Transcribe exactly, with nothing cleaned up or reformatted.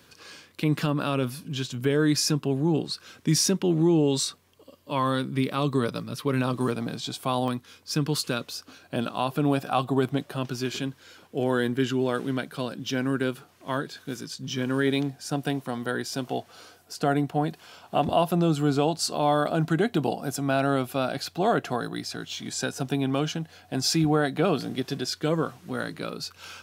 can come out of just very simple rules. These simple rules are the algorithm. That's what an algorithm is, just following simple steps. And often with algorithmic composition, or in visual art, we might call it generative art, because it's generating something from very simple starting point. Um, often those results are unpredictable. It's a matter of uh, exploratory research. You set something in motion and see where it goes and get to discover where it goes.